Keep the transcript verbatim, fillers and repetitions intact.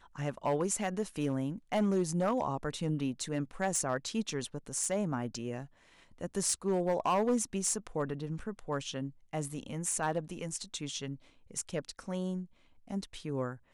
I have always had the feeling, and lose no opportunity to impress our teachers with the same idea, that the school will always be supported in proportion as the inside of the institution is kept clean and pure,